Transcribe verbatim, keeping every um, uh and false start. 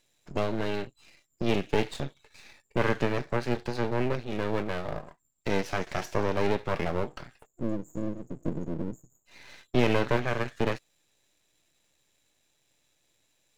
abdomen y el pecho. Lo retienes por ciertos segundos y luego lo, eh, sacas todo el aire por la boca. Y el otro es la respiración.